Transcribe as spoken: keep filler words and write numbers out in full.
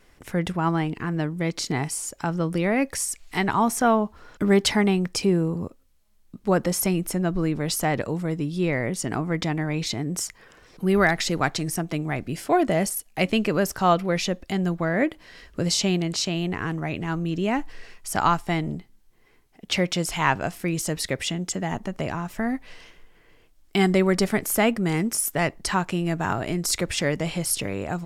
for dwelling on the richness of the lyrics and also returning to what the saints and the believers said over the years and over generations. We were actually watching something right before this. I think it was called Worship in the Word with Shane and Shane on Right Now Media. So often churches have a free subscription to that that they offer. And they were different segments that talking about in scripture, the history of